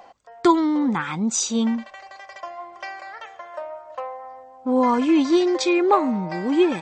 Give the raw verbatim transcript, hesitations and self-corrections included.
东南青。我欲因之梦吴越，